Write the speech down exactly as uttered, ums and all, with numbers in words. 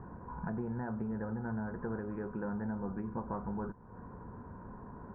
அது என்ன அப்படிங்கிறத வந்து நான் அடுத்த வர வீடியோக்குள்ளே வந்து நம்ம ப்ரீஃபாக பார்க்கும்போது